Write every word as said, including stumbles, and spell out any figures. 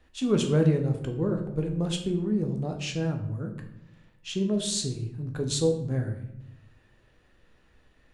She was ready enough to work, but it must be real, not sham work. She must see and consult Mary.